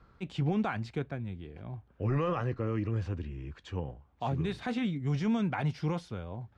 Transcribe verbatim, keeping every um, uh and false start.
기본도 안 지켰다는 얘기예요. 얼마나 많을까요, 이런 회사들이. 그렇죠. 아, 근데 사실 요즘은 많이 줄었어요.